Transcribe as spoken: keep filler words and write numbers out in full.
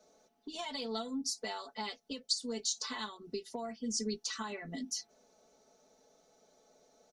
He had a loan spell at Ipswich Town before his retirement.